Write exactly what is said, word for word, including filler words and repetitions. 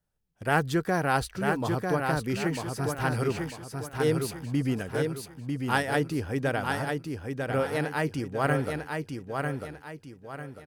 राज्यका राष्ट्रिय महत्त्वका विशेष संस्थानहरूमा एम्स बिबिनगर, आइआइटी हैदराबाद र एनआइटी वाराङ्गल।